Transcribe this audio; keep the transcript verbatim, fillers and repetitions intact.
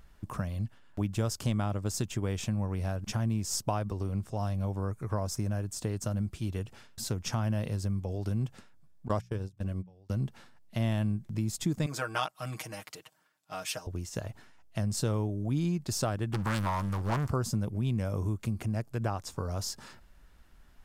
Ukraine. We just came out of a situation where we had a Chinese spy balloon flying over across the United States unimpeded. So China is emboldened. Russia has been emboldened. And these two things are not unconnected, uh, shall we say. And so we decided to bring on the one person that we know who can connect the dots for us.